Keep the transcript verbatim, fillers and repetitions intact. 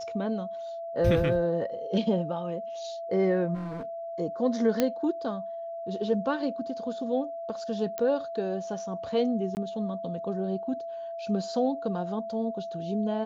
Discman, heu et bah, ouais et hem et quand je le réécoute, j j'aime pas réécouter trop souvent parce que j'ai peur que ça s'imprègne des émotions de maintenant, mais quand je le réécoute, je me sens comme à vingt ans quand j'étais au gymnase.